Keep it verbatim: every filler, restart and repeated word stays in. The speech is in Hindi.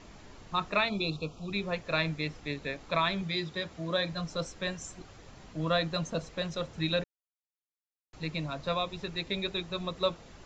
हाँ क्राइम बेस्ड है पूरी भाई, क्राइम बेस्ड बेस्ड है, क्राइम बेस्ड है पूरा, एकदम सस्पेंस, पूरा एकदम सस्पेंस और थ्रिलर। लेकिन हाँ जब आप इसे देखेंगे तो एकदम मतलब